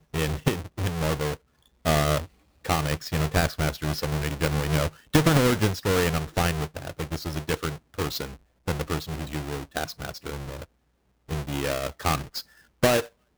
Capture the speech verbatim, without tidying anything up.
in, in, in Marvel uh, comics. You know, Taskmaster is someone that you generally know. Different origin story, and I'm fine with that. Like, this is a different person than the person who's usually Taskmaster in the in the uh, comics. But